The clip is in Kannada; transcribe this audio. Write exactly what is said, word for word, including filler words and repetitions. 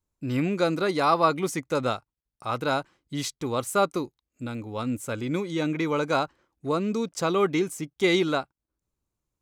ನಿಮ್ಗಂದ್ರ ಯಾವಾಗ್ಲೂ ಸಿಗ್ತದ ಆದ್ರ ಇಷ್ಟ್ ವರ್ಸಾತು ನಂಗ್ ವಂದ್ಸಲಿನೂ ಈ ಅಂಗ್ಡಿ ಒಳಗ ವಂದೂ ಛಲೋ ಡೀಲ್ ಸಿಕ್ಕೇ ಇಲ್ಲ.